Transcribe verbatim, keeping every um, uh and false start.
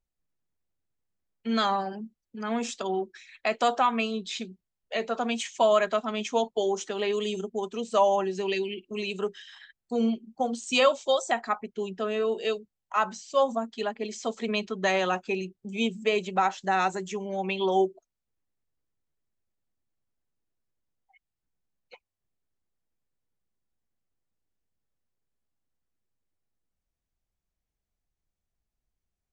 Não, não estou. É totalmente, é totalmente fora, é totalmente o oposto. Eu leio o livro com outros olhos, eu leio o livro com, como se eu fosse a Capitu. Então eu, eu absorvo aquilo, aquele sofrimento dela, aquele viver debaixo da asa de um homem louco.